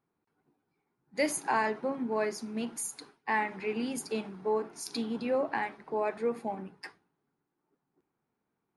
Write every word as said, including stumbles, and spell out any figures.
This album was mixed and released in both stereo and quadrophonic.